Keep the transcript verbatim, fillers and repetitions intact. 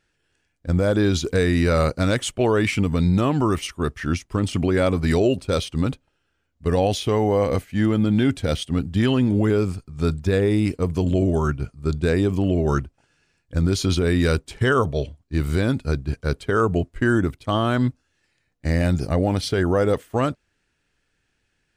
And that is a uh, an exploration of a number of scriptures, principally out of the Old Testament, but also uh, a few in the New Testament, dealing with the day of the Lord, the day of the Lord. And this is a, a terrible event, a, a terrible period of time. And I want to say right up front,